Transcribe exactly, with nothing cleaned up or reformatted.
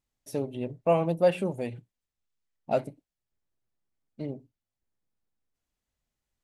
ser o dia. Provavelmente vai chover. Aí, eu, tipo, hum,